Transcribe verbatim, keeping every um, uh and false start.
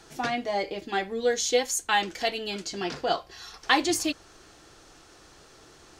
Find that if my ruler shifts, I'm cutting into my quilt. I just take